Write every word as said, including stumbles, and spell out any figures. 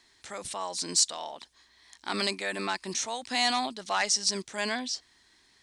profiles installed. I'm going to go to my control panel, devices and printers.